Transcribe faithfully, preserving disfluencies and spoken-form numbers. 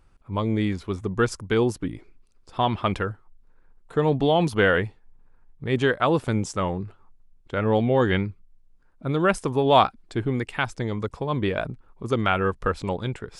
Among these was the brisk Bilsby, Tom Hunter, Colonel Blomsberry, Major Elphinstone, General Morgan, and the rest of the lot to whom the casting of the Columbiad was a matter of personal interest.